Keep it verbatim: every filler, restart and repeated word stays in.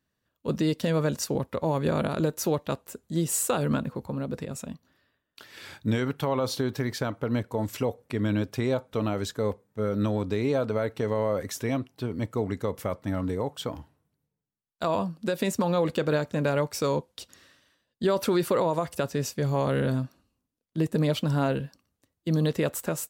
Och det kan ju vara väldigt svårt att avgöra, eller svårt att gissa hur människor kommer att bete sig. Nu talas det ju till exempel mycket om flockimmunitet och när vi ska uppnå det. Det verkar vara extremt mycket olika uppfattningar om det också. Ja, det finns många olika beräkningar där också, och jag tror vi får avvakta tills vi har lite mer såna här immunitetstest